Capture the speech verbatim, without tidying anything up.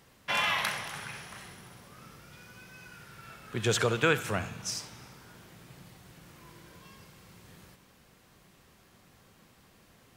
We just got to do it, friends.